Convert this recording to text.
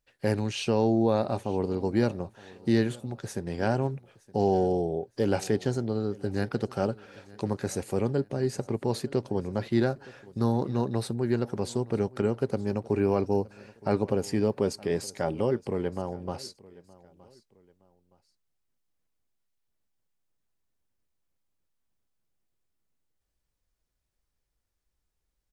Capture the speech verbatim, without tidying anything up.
en un show a, a favor del gobierno y ellos como que se negaron o en las fechas en donde tenían que tocar como que se fueron del país a propósito, como en una gira. No, no, no sé muy bien lo que pasó, pero creo que también ocurrió algo, algo parecido, pues que escaló el problema aún más.